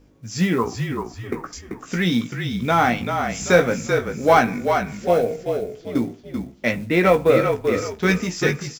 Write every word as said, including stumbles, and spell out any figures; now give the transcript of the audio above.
zero zero three nine seven one one four two, and date of birth is twenty-six